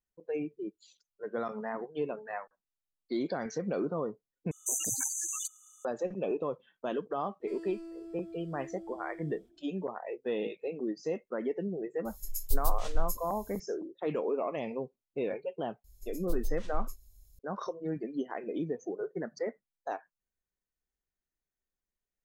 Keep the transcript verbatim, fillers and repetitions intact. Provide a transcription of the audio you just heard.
công ty thì là lần nào cũng như lần nào chỉ toàn sếp nữ thôi là sếp nữ thôi. Và lúc đó kiểu cái cái cái mindset của Hải, cái định kiến của Hải về cái người sếp và giới tính người sếp á, nó nó có cái sự thay đổi rõ ràng luôn. Thì bản chất là những người sếp đó nó không như những gì Hải nghĩ về phụ nữ khi làm sếp. À,